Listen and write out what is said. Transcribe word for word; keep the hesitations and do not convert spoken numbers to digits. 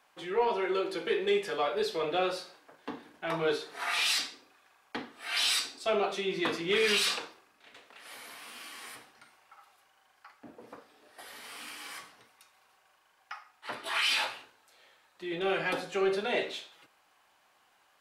Would you rather it looked a bit neater like this one does and was so much easier to use? Do you know how to joint an edge?